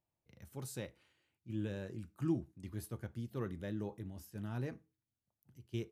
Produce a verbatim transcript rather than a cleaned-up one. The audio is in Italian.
E forse il, il clou di questo capitolo a livello emozionale è che